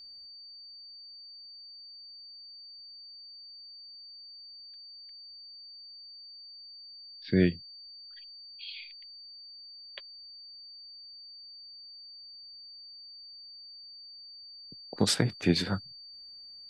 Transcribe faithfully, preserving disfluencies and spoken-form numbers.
Sei. Com certeza.